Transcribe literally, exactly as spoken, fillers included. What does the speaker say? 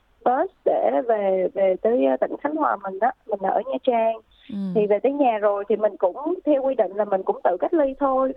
Tết để về về tới tỉnh Khánh Hòa mình đó, mình ở Nha Trang. Ừ. Thì về tới nhà rồi thì mình cũng theo quy định là mình cũng tự cách ly thôi.